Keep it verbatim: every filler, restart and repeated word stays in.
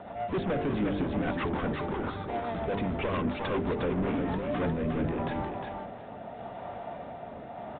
This method uses natural principles, letting plants take what they need when they need it.